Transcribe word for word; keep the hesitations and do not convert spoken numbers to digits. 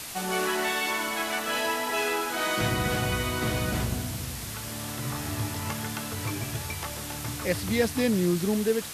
S B S ਦੇ news room ਦੇ ਵਿੱਚ